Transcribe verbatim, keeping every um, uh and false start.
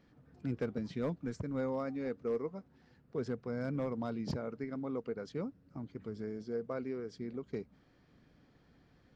intervención, con este nuevo año de prórroga, pues se pueda normalizar, digamos, la operación, aunque pues es, es válido decirlo que